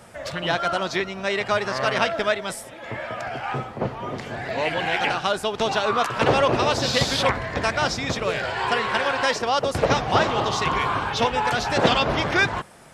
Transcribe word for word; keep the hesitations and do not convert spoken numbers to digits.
館の住人が入れ替わり立ち替わり入ってまいります。大門の館ハウスオブトーチャー、うまく金丸をかわしてテイクショット、高橋裕次郎へ、さらに金丸に対してワードをするか、前に落としていく、正面からしてドロップキック。